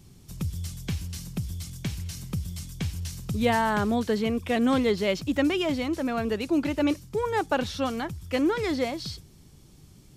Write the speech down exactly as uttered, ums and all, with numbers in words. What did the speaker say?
Hi ha molta gent que no llegeix. I també hi ha gent, també ho hem de dir, concretament una persona que no llegeix